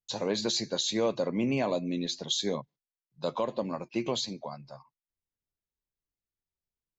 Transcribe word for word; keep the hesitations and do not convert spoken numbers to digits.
Serveis de citació a termini a l'Administració, d'acord amb l'article cinquanta.